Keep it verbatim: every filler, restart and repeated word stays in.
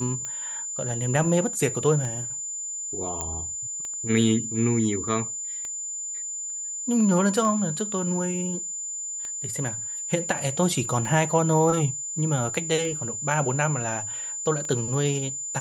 gọi là niềm đam mê bất diệt của tôi mà. Wow. Nuôi, nuôi nhiều không? Nhưng nhớ lần trước không, lần trước tôi nuôi, để xem nào, hiện tại tôi chỉ còn hai con thôi, nhưng mà cách đây khoảng độ ba bốn năm là tôi đã từng nuôi